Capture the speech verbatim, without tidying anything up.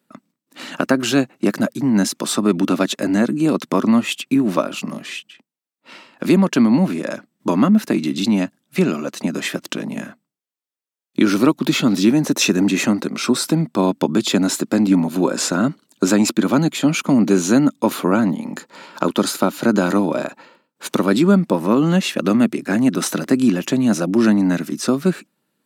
a także jak na inne sposoby budować energię, odporność i uważność. Wiem, o czym mówię, bo mam w tej dziedzinie wieloletnie doświadczenie. Już w roku tysiąc dziewięćset siedemdziesiątym szóstym, po pobycie na stypendium w U S A, zainspirowany książką The Zen of Running autorstwa Freda Roe, wprowadziłem powolne, świadome bieganie do strategii leczenia zaburzeń nerwicowych